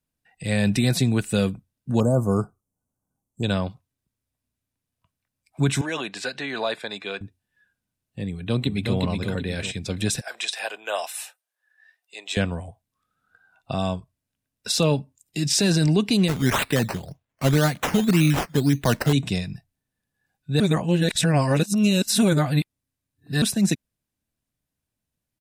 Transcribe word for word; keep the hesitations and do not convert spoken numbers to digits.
and Dancing with the Whatever, you know, which really, does that do your life any good? Anyway, don't get me don't going get me on the going, Kardashians. I've just, I've just had enough in general. Um, so it says, in looking at your schedule, are there activities that we partake in that are always external, or those things that